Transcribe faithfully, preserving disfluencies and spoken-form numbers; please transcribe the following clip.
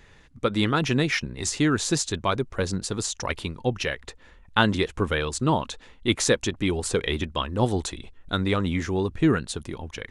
But the imagination is here assisted by the presence of a striking object, and yet prevails not, except it be also aided by novelty and the unusual appearance of the object.